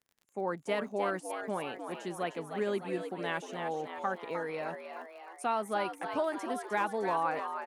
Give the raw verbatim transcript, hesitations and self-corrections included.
for Dead Horse Point, which is like a really beautiful national park area. So I was like, I pull into this gravel lot,